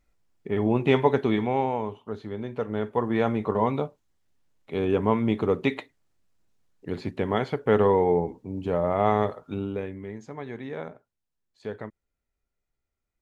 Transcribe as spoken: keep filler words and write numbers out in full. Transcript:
Eh, hubo un tiempo que estuvimos recibiendo internet por vía microondas, que llaman MikroTik, el sistema ese, pero ya la inmensa mayoría se ha cambiado.